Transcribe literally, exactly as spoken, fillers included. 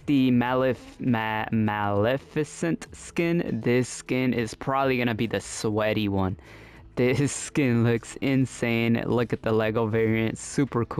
the Malef Ma Maleficent skin. This skin is probably gonna be the sweaty one. This skin looks insane. Look at the Lego variant, super cool.